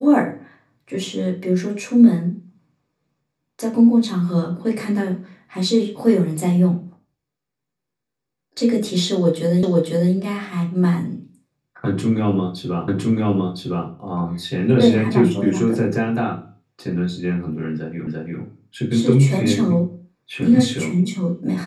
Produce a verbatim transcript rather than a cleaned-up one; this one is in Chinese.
偶尔就是比如说出门，在公共场合会看到，还是会有人在用。这个提示，我觉得，我觉得应该还蛮很重要吗？是吧？很重要吗？是吧？啊，前一段时间就是比如说在加拿大，前段时间很多人在用，在用，是跟是冬天全球，应该是全球，全球没